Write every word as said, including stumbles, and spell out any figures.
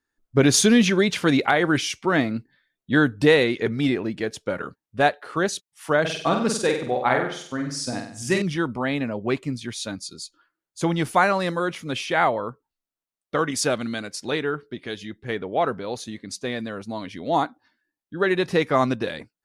But as soon as you reach for the Irish Spring, your day immediately gets better. That crisp, fresh, unmistakable Irish Spring scent zings your brain and awakens your senses. So when you finally emerge from the shower, thirty-seven minutes later, because you pay the water bill so you can stay in there as long as you want, you're ready to take on the day.